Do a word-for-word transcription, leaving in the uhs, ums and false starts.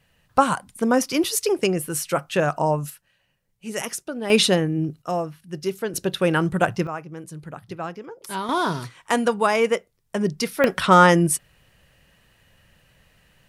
But the most interesting thing is the structure of his explanation of the difference between unproductive arguments and productive arguments. Ah. And the way that, and the different kinds